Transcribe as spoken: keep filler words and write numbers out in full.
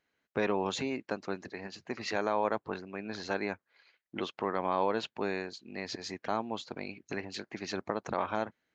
Pero sí, tanto la inteligencia artificial ahora pues es muy necesaria. Los programadores pues necesitábamos también inteligencia artificial para trabajar.